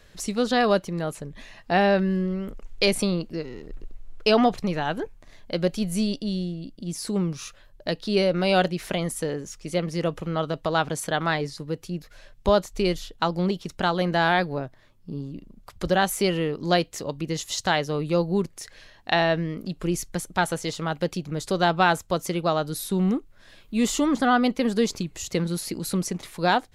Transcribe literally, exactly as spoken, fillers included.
possível já é ótimo, Nelson. Um, é assim, é uma oportunidade. Batidos e, e, e sumos, aqui a maior diferença, se quisermos ir ao pormenor da palavra, será mais o batido pode ter algum líquido para além da água, e, que poderá ser leite ou bebidas vegetais ou iogurte, um, e por isso passa a ser chamado batido, mas toda a base pode ser igual à do sumo. E os sumos, normalmente temos dois tipos. Temos o, o sumo centrifugado,